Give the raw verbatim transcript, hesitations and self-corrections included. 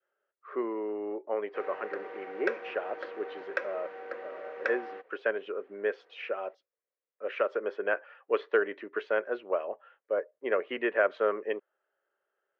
who only took one hundred eighty-eight shots, which is uh, uh, his percentage of missed shots, uh, shots that miss a net was thirty-two percent as well. But, you know, he did have some in